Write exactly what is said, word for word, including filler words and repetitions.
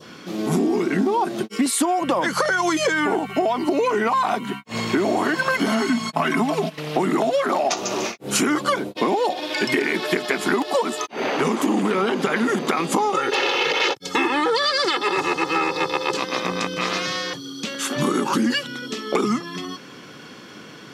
Vålnad? Vi såg dem! Sjödjur och en vålnad! Jag är med dig! Hallå? Och jag då? Tjugo? Ja, direkt efter frukost. Jag tror jag väntar utanför. Spökigt?